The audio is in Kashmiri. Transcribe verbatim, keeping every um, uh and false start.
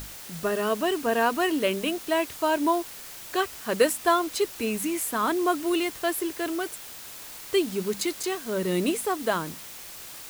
برابر برابر لینڈنگ پلیٹ فارمو کتھ حدس تام چھ تیزی سان مقبولیت حٲصل کٔرمٕژ تہٕ یہ وٕچھتھ چھےٚ حٲرٲنی سپدان۔